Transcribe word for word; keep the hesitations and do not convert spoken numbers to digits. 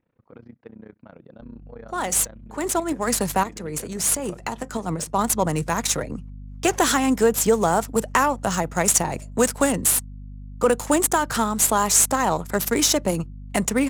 Plus, Quince only works with factories that use safe, ethical, and responsible manufacturing. Get the high-end goods you'll love without the high price tag with Quince. Go to quince dot com slash style for free shipping and three